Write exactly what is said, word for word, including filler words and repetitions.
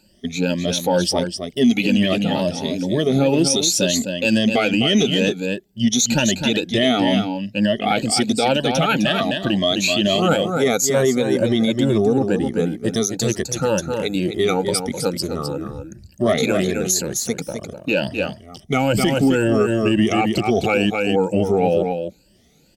Jim, as far as like, like in the beginning, you're like, oh, you know, where the hell is this thing? And then by the end of it, you just kind of get it down, and you're like, I can see the dot every time now, pretty much, you know? Right, yeah, it's not even, I mean, you do it a little bit even, it doesn't take a ton, and it almost becomes a non. Right. You don't even necessarily think about it. Yeah, yeah. Now, I think where maybe optical height or overall